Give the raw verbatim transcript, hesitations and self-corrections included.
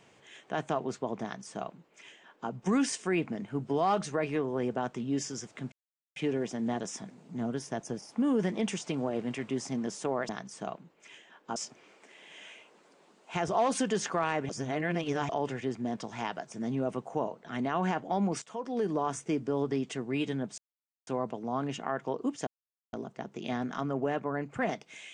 that I thought was well done. So uh, Bruce Friedman, who blogs regularly about the uses of computers in medicine. Notice that's a smooth and interesting way of introducing the source. So uh, has also described as an internet altered his mental habits. And then you have a quote, I now have almost totally lost the ability to read and absorb a longish article, oops, I left out the N, on the web or in print.